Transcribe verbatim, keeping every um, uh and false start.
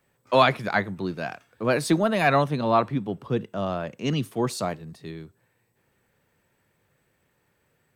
Oh, I could I can believe that. But see, one thing I don't think a lot of people put uh, any foresight into